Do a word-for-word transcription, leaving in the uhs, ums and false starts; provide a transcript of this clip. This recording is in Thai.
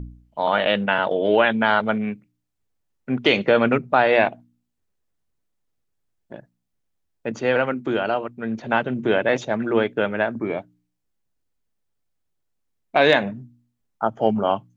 อ๋อแอนนาโอ้แอนนามันมันเก่งเกินมนุษย์ไปอ่ะเป็นเชฟแล้วมันเบื่อแล้วมันชนะจนเบื่อได้แชมป์รวยเกินไปแล้วเบื่ออะไรอย่างอาพรหมเหรอ